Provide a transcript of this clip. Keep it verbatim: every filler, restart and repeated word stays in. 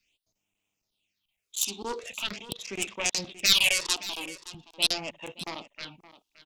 She walked across the street wearing the same old headphones and staring at her smartphone.